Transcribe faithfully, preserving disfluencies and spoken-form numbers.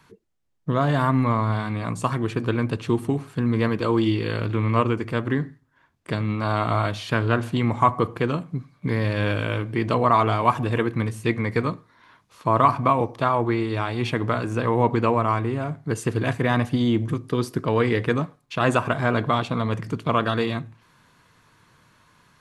لا يا عم، يعني انصحك بشدة اللي انت تشوفه. فيلم جامد قوي، آه، ليوناردو دي كابريو. كان آه، شغال فيه محقق كده، آه، بيدور على واحدة هربت من السجن كده. فراح بقى وبتاع، وبيعيشك بقى ازاي وهو بيدور عليها. بس في الاخر يعني في بلوت تويست قوية كده، مش عايز احرقها لك بقى عشان لما تيجي تتفرج عليه يعني.